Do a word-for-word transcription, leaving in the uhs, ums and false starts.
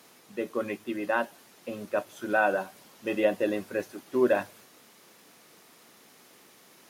de conectividad encapsulada mediante la infraestructura